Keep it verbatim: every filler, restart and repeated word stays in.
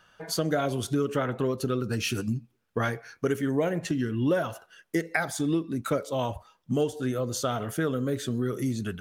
some guys will still try to throw it to the left. They shouldn't, right? But if you're running to your left, it absolutely cuts off most of the other side of the field and makes them real easy to